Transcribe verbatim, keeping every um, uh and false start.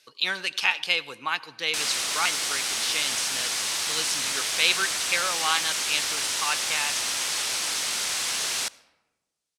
Enter the Cat Cave with Michael Davis, with Brian Frick, and Shannon Smith to listen to your favorite Carolina Panthers podcast.